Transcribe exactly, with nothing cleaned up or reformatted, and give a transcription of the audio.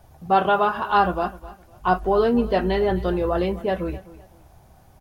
barra baja Arba, apodo en internet de Antonio Valencia Ruiz.